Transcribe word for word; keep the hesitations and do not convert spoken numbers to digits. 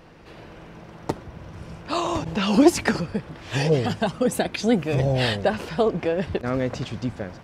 Oh, that was good. Oh. That was actually good. Oh. That felt good. Now I'm going to teach you defense.